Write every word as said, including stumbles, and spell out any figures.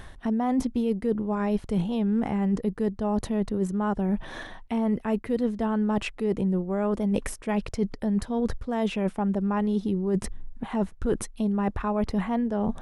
I meant to be a good wife to him and a good daughter to his mother, and I could have done much good in the world and extracted untold pleasure from the money he would have put in my power to handle.